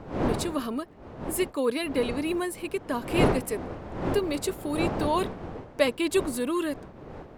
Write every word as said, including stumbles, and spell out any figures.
مےٚ چھ وہمہ ز کورئیر ڈلیوری منٛز ہیٚکہ تاخیر گژھتھ، تہٕ مےٚ چھ فوری طور پیکجک ضروٗرت۔